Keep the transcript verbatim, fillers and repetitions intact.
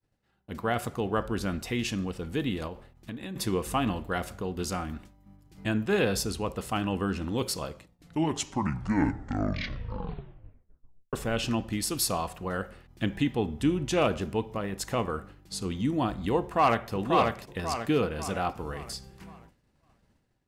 a graphical representation with a video, and into a final graphical design. And this is what the final version looks like. It looks pretty good, doesn't it? Professional piece of software, and people do judge a book by its cover, so you want your product to look as good as it operates.